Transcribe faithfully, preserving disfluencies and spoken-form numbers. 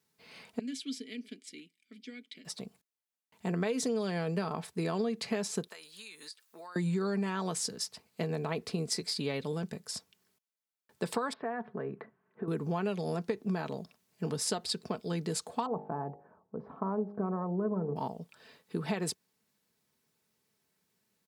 And this was the infancy of drug testing. And amazingly enough, the only tests that they used were urinalysis in the nineteen sixty-eight Olympics. The first athlete who had won an Olympic medal and was subsequently disqualified was Hans Gunnar Liljenwall, who had his